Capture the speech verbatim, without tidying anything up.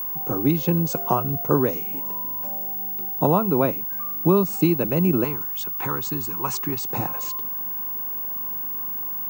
Parisians on Parade. Along the way, we'll see the many layers of Paris's illustrious past.